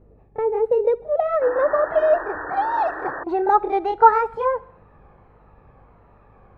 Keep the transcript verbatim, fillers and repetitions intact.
Pas assez de couleurs, il m'en faut plus, plus. Je manque de décoration.